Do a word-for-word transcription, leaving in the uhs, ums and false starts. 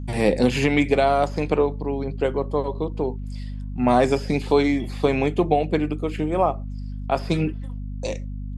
É, antes de migrar assim para o emprego atual que eu tô. Mas assim foi, foi muito bom o período que eu tive lá. Assim,